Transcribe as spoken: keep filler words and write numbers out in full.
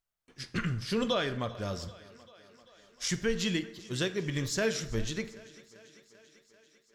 şunu da ayırmak lazım. Şüphecilik, özellikle bilimsel şüphecilik